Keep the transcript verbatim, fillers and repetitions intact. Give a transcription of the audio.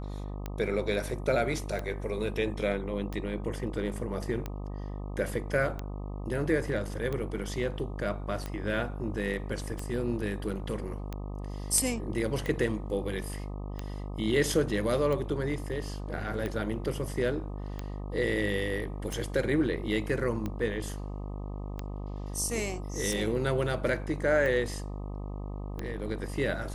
Pero lo que le afecta a la vista, que es por donde te entra el noventa y nueve por ciento de la información, te afecta, ya no te voy a decir al cerebro, pero sí a tu capacidad de percepción de tu entorno. Sí. Digamos que te empobrece. Y eso, llevado a lo que tú me dices, al aislamiento social, eh, pues es terrible y hay que romper eso. Sí, eh, sí. Una buena práctica es eh, lo que te decía,